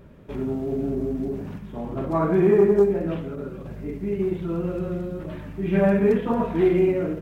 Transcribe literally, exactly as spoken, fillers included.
Sans avoir vu un homme, et puis j'avais son fils.